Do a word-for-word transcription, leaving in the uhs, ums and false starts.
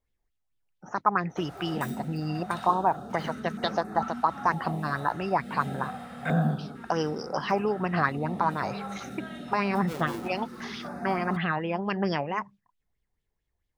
สักประมาณสี่ปีหลังจากนี้ป้าก็แบบจะจะจะจะจะจะสต็อปการทำงานละไม่อยากทำละเออให้ลูกมันหาเลี้ยงตอนไหนแม่มันหาเลี้ยงแม่มันหาเลี้ยงมันเหนื่อยแล้ว